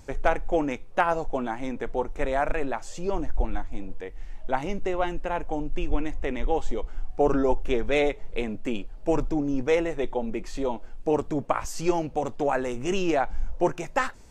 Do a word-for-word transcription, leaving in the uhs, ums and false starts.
estar conectados con la gente, por crear relaciones con la gente. La gente va a entrar contigo en este negocio por lo que ve en ti, por tus niveles de convicción, por tu pasión, por tu alegría, porque estás